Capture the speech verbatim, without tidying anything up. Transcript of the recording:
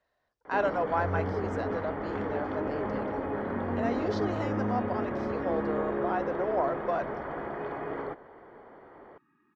I don't know why my keys ended up being there, but they did. And I usually hang them up on a key holder by the door, but